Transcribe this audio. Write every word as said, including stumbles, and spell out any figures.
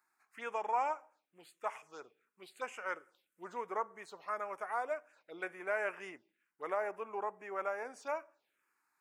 في ضراء مستحضر مستشعر وجود ربي سبحانه وتعالى الذي لا يغيب ولا يضل ربي ولا ينسى،